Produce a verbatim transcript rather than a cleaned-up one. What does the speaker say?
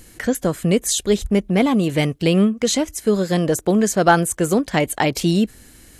Christoph Nitz spricht mit Melanie Wendling, Geschäftsführerin des Bundesverbands Gesundheits-I T.